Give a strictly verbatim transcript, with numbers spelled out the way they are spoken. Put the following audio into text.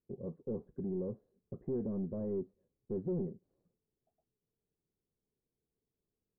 of Os Grilos appeared on Valle's Brazilians.